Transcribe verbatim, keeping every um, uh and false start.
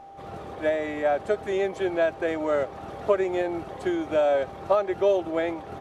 They uh, took the engine that they were putting into the Honda Goldwing